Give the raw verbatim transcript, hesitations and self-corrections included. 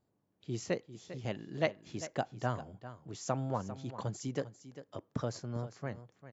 He said he had let his guard down with someone he considered a personal friend.